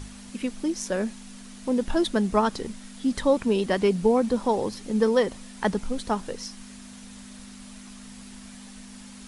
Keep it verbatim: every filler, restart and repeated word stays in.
"If you please, sir. When the postman brought it, he told me that they'd bored the holes in the lid at the post office."